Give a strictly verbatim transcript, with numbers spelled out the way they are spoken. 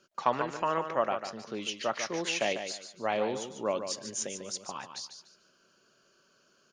Common final products include structural shapes, rails, rods, and seamless pipes.